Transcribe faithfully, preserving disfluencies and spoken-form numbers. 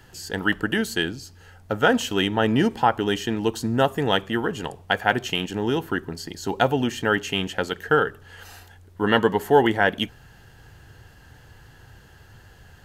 and reproduces, eventually my new population looks nothing like the original. I've had a change in allele frequency, so evolutionary change has occurred. Remember before we had